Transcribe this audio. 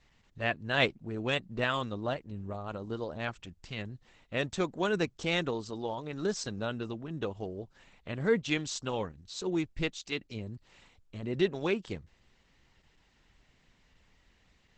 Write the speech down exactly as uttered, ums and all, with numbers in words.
That night we went down the lightning rod a little after ten, and took one of the candles along and listened under the window hole, and heard Jim snoring, so we pitched it in, and it didn't wake him.